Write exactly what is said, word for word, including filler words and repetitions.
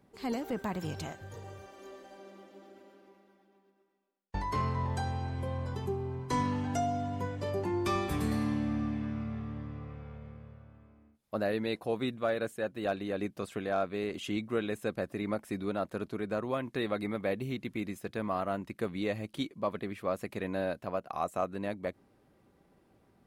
Hello, web අඩවියට. හොඳයි මේ Covid වෛරසය ඇත යලි යලිත් ඔස්ට්‍රේලියාවේ ශීඝ්‍ර ලෙස පැතිරීමක් සිදුවන අතරතුරේ දරුවන්ට ඒ වගේම වැඩිහිටි පිරිසට මාරාන්තික විය හැකි බවට විශ්වාස කෙරෙන තවත් ආසාදනයක්